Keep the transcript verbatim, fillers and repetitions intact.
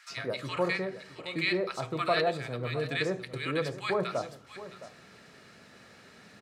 García y Jorge, y que hace un par de años, en el dos mil veintitrés, estuvieron expuestas